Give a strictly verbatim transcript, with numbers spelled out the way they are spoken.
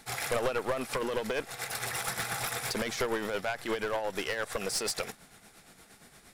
I'm going to let it run for a little bit to make sure we've evacuated all of the air from the system.